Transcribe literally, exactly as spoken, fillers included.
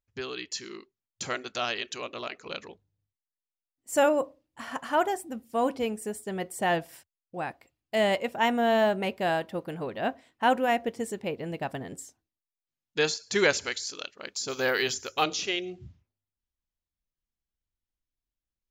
ability to turn the D A I into underlying collateral. So how does the voting system itself work? Uh, if I'm a Maker token holder, how do I participate in the governance? There's two aspects to that, right? So there is the on-chain